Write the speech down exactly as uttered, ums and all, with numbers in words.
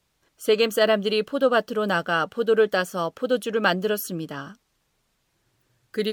세겜 사람들이 포도밭으로 나가 포도를 따서 포도주를 만들었습니다. 그리고